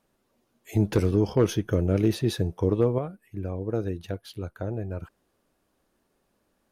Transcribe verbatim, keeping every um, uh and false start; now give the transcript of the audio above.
Introdujo el psicoanálisis en Córdoba y la obra de Jacques Lacan en Argentina.